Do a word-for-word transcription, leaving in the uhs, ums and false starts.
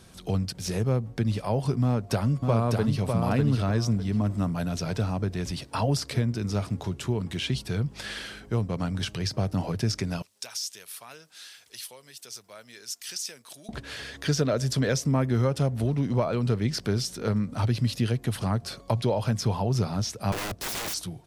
Und selber bin ich auch immer dankbar, dankbar wenn ich auf meinen ich Reisen jemanden an meiner Seite habe, der sich auskennt in Sachen Kultur und Geschichte. Ja, und bei meinem Gesprächspartner heute ist genau das der Fall. Ich freue mich, dass er bei mir ist. Christian Krug. Christian, als ich zum ersten Mal gehört habe, wo du überall unterwegs bist, ähm, habe ich mich direkt gefragt, ob du auch ein Zuhause hast. Aber was hast du?